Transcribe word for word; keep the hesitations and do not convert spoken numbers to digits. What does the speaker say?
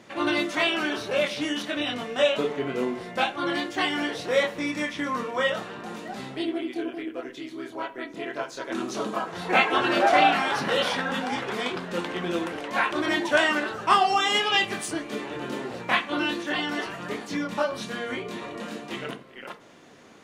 Women in trainers, their shoes come in the mail. Look, give me those. Fat women in trainers, they feed their children well. Beanie weenie tuna, peanut butter, cheese whiz, white bread, tater tots, sucking on the soap box. Fat women in trainers, they sure didn't get to me. Look, give me those. Fat women in trainers, always make it sing. Fat women in trainers, stick to upholstery.